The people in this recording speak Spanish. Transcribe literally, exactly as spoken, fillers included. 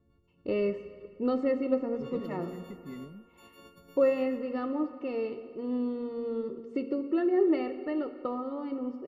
Es, no sé si los has escuchado. Pues digamos que mmm, si tú planeas leértelo todo en un,